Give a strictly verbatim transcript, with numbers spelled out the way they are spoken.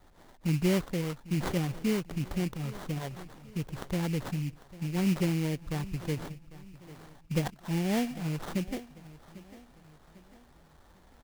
and therefore we shall here content ourselves with establishing one general proposition, that all are simple